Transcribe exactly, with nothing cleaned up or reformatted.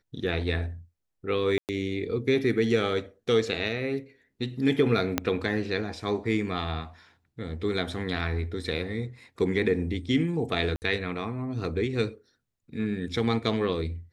Dạ dạ. Rồi ok thì bây giờ tôi sẽ nói chung là trồng cây sẽ là sau khi mà ờ, tôi làm xong nhà thì tôi sẽ cùng gia đình đi kiếm một vài loại cây nào đó nó hợp lý hơn. Ừ, xong ban công rồi.